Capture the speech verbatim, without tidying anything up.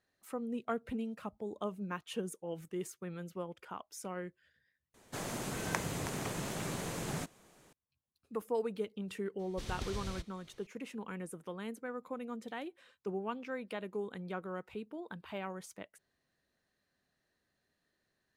from the opening couple of matches of this Women's World Cup. So before we get into all of that, we want to acknowledge the traditional owners of the lands we're recording on today, the Wurundjeri, Gadigal and Yuggera people, and pay our respects